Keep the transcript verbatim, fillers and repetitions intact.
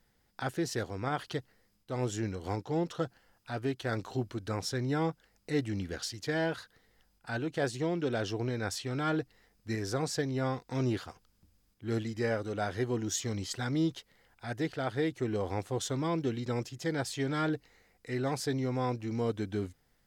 a fait ces remarques dans une rencontre avec un groupe d'enseignants et d'universitaires à l'occasion de la Journée nationale des enseignants en Iran. Le leader de la révolution islamique a déclaré que le renforcement de l'identité nationale et l'enseignement du mode de vie